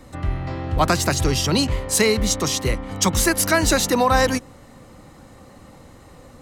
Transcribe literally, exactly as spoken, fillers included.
私たちと一緒に整備士として直接感謝してもらえる